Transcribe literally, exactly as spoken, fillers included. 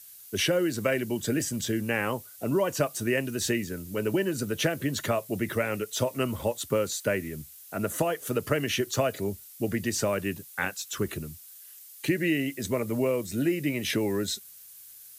The show is available to listen to now and right up to the end of the season, when the winners of the Champions Cup will be crowned at Tottenham Hotspur Stadium, and the fight for the Premiership title will be decided at Twickenham. Q B E is one of the world's leading insurers.